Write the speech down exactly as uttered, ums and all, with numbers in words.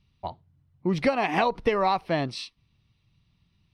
who's going to help their offense